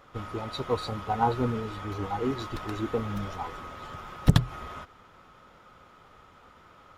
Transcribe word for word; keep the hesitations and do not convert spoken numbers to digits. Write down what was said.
Confiança que els centenars de milers d'usuaris dipositen en nosaltres.